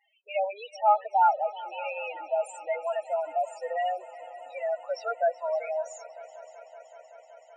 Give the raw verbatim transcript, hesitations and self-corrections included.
you know, when you talk about a community invest, they want to feel invested in, you know, of course, we're both millennials.